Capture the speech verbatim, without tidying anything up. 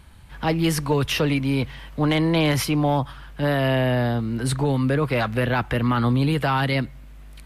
agli sgoccioli di un ennesimo eh, sgombero che avverrà per mano militare